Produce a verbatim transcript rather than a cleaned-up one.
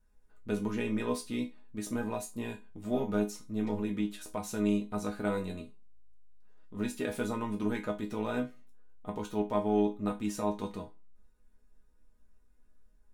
Bez Božej milosti by sme vlastne vôbec nemohli byť spasení a zachránení. V liste Efezanom v druhej kapitole apoštol Pavol napísal toto.